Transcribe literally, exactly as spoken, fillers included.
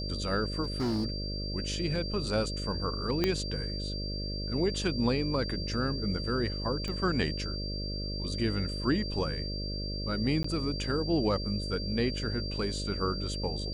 desire for food, which she had possessed from her earliest days, and which had lain like a germ in the very heart of her nature, was given free play by means of the terrible weapons that nature had placed at her disposal.